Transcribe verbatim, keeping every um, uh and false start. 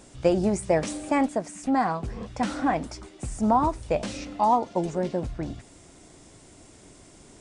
They use their sense of smell to hunt small fish all over the reef.